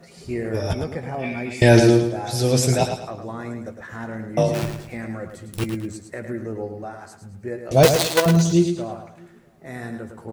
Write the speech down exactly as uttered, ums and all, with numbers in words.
Here, ja. look at how nice ja, so, sowas in der align the pattern using the camera to use every little last bit of weißt du, woran das liegt? And of course